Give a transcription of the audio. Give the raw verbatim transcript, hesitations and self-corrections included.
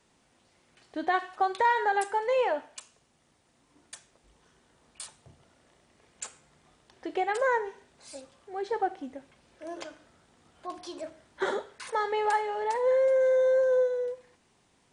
¿Tú estás contando lo escondido? ¿Tú quieres mami? Sí. Mucho poquito. No, poquito. Mami va a llorar.